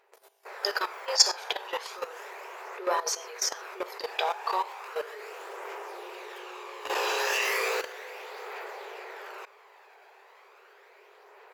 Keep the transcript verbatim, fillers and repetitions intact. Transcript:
The company is often referred to as an example of the dot-com bubble.